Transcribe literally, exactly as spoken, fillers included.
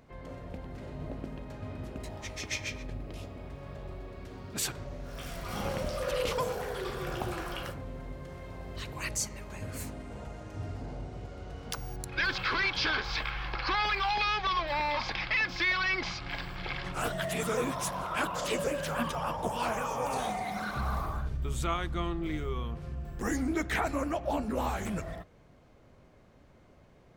Listen. Like rats in the roof. There's creatures crawling all over the walls and ceilings. Activate! Activate and acquire! The Zygon Lure. Bring the cannon online.